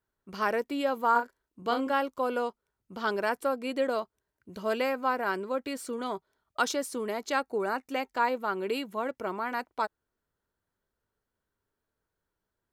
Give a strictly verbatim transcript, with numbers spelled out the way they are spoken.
भारतीय वाग, बंगाल कोलो, भांगराचो गीदडो, धोले वा रानवटी सुणो अशे सुण्याच्या कुळांतले कांय वांगडीय व्हड प्रमाणांत पातळटात.